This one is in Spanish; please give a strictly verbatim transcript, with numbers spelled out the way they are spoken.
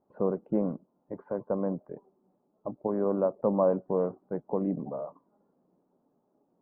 sobre quién exactamente apoyó la toma del poder de Coimbra.